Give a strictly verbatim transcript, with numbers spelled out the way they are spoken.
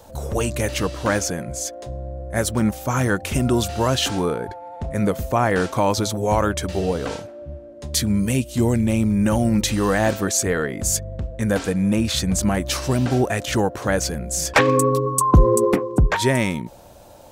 quake at your presence, as when fire kindles brushwood and the fire causes water to boil, to make your name known to your adversaries, and that the nations might tremble at your presence. James